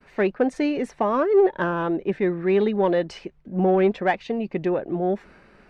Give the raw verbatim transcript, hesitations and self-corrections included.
frequency is fine. Um, if you really wanted more interaction, you could do it more